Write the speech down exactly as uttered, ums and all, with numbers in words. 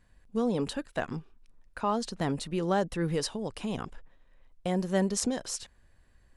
William took them, caused them to be led through his whole camp, and then dismissed.